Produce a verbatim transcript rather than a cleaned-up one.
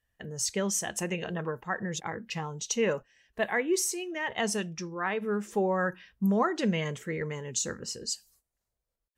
and the skill sets. I think a number of partners are challenged too. But are you seeing that as a driver for more demand for your managed services?